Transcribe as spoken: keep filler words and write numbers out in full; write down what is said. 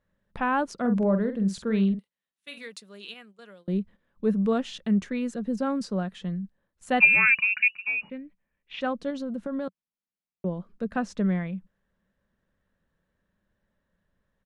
Paths are bordered and screened, figuratively and literally, with bush and trees of his own selection, set shelters of the familiar, the customary.